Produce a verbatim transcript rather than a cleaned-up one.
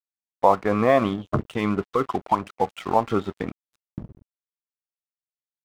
Bargnani became the focal point of Toronto's events.